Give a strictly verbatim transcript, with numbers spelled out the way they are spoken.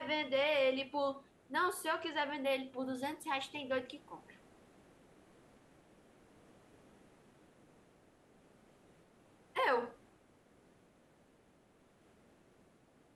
vender ele por... Não, se eu quiser vender ele por duzentos reais, tem doido que compra. Eu.